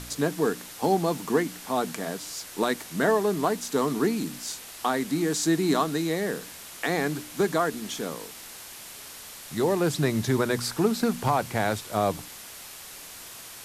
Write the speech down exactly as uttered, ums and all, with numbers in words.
Network, home of great podcasts like Marilyn Lightstone Reads, Idea City on the Air, and The Garden Show. You're listening to an exclusive podcast of